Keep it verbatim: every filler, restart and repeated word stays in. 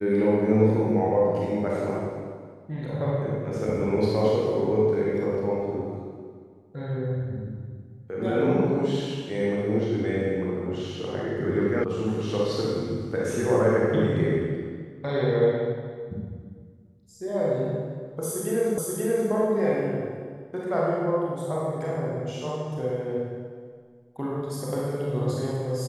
لو جينا نخرج مع بعض تلاقيني بخلع. مم. يعني مثلا بنبص عشر خروجات تلاقيني خرجت مخروج. مم. لأن هم ما كانوش يعني ما كانوش دماغي، ما كانوش حاجة كده، غير كده بشوف الشخص ال- تأثيره عليا هيكون إيجابي. ايوه ايوه. بس يعني بس في ناس بس في ناس برضه يعني تطلع بيهم برضه بأصحاب نجاح، يعني مش شرط آه، كله تستفاد منه دراسيا بس.